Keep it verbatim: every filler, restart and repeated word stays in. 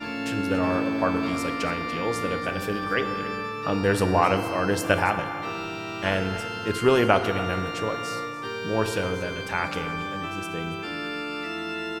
that are a part of these like giant deals that have benefited greatly. Um, there's a lot of artists that haven't. And it's really about giving them the choice, more so than attacking an existing